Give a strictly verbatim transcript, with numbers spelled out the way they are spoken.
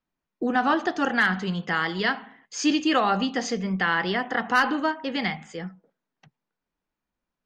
Una volta tornato in Italia, si ritirò a vita sedentaria tra Padova e Venezia.